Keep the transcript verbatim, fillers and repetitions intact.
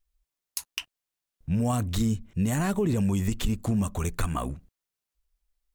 Mwangi nĩ aragũrire mũithikiri kuma kũrĩ Kamau.